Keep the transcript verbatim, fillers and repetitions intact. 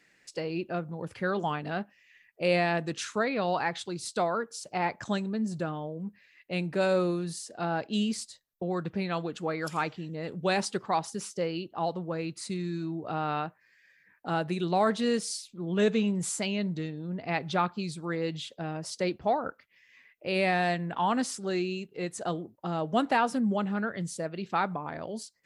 state of North Carolina. And the trail actually starts at Clingman's Dome and goes uh, east, or depending on which way you're hiking it, west across the state, all the way to uh, uh, the largest living sand dune at Jockey's Ridge uh, State Park. And honestly, it's a, a one thousand one hundred seventy-five miles.